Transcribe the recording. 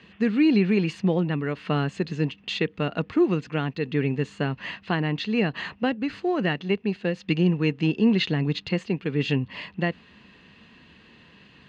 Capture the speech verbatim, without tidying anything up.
the really, really small number of uh, citizenship uh, approvals granted during this uh, financial year. But before that, let me first begin with the English language testing provision that